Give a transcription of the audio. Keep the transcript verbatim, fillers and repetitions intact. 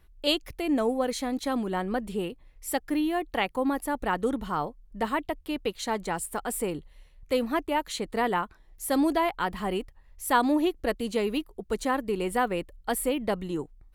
एक ते नऊ वर्षांच्या मुलांमध्ये सक्रिय ट्रॅकोमाचा प्रादुर्भाव दहा टक्के पेक्षा जास्त असेल, तेव्हा त्या क्षेत्राला समुदाय आधारित, सामूहिक प्रतिजैविक उपचार दिले जावेत, असे डब्ल्यू.